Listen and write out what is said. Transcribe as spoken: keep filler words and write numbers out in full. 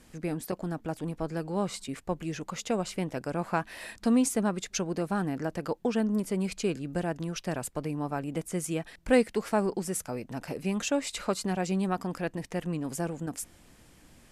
W Białymstoku na Placu Niepodległości, w pobliżu kościoła Świętego Rocha, to miejsce ma być przebudowane, dlatego urzędnicy nie chcieli, by radni już teraz podejmowali decyzje. Projekt uchwały uzyskał jednak większość, choć na razie nie ma konkretnych terminów, zarówno w